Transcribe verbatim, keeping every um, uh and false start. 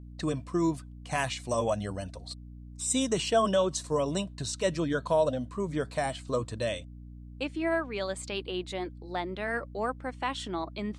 to improve cash flow on your rentals. See the show notes for a link to schedule your call and improve your cash flow today. If you're a real estate agent, lender, or professional in